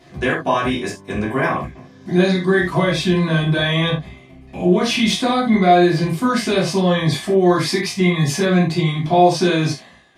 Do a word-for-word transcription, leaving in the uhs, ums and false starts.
their body is in the ground? That's a great question, uh, Diane. What she's talking about is in First Thessalonians four, sixteen and seventeen, Paul says,